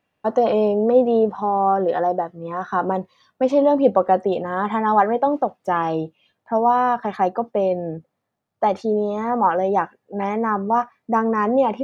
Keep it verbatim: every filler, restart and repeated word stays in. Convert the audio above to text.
ว่าตัวเองไม่ดีพอ หรืออะไรแบบเนี้ยค่ะ มันไม่ใช่เรื่องผิดปกตินะ ธนวัฒน์ไม่ต้องตกใจ เพราะว่าใคร ๆ ก็เป็น แต่ทีเนี้ยหมอเลยอยากแนะนำว่า ดังนั้นเนี่ย ที่